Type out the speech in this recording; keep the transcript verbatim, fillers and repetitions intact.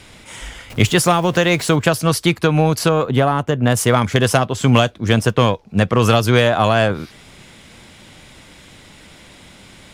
Ještě, Slávo, tedy k současnosti, k tomu, co děláte dnes. Je vám šedesát osm let, už jen se to neprozrazuje, ale